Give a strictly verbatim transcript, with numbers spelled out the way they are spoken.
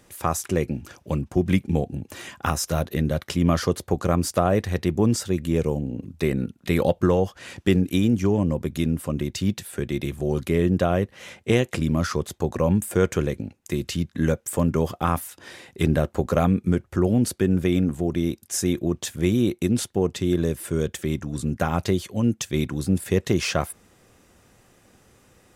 Fastlegen und publik mogen. Als dat in dat Klimaschutzprogramm steht, hätte die Bundesregierung den de Obloch bin ein Jahr no Beginn von de Tit, für die die wohl gelten deit, er Klimaschutzprogramm vorzulegen. De Tit löppt von doch af. In dat Programm mit Plons bin wen, wo die C O zwei Insportele für zweitausenddreißig und zweitausendvierzig schafft.